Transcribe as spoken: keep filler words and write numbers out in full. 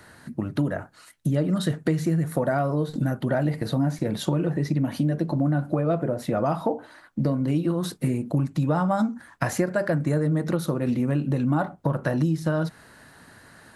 cultura. Y hay unas especies de forados naturales que son hacia el suelo, es decir, imagínate como una cueva, pero hacia abajo, donde ellos eh, cultivaban a cierta cantidad de metros sobre el nivel del mar hortalizas,